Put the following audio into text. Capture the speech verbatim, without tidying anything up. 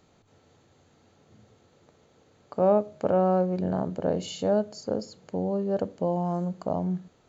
как правильно обращаться с повербанком